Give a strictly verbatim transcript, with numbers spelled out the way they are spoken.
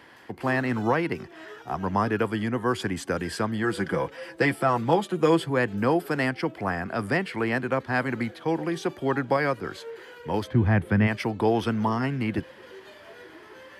plan in writing. I'm reminded of a university study some years ago. They found most of those who had no financial plan eventually ended up having to be totally supported by others. Most who had financial goals in mind needed